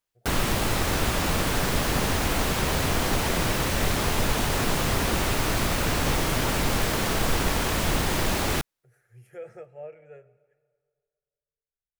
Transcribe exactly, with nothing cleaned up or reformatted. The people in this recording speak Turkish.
Ya harbiden.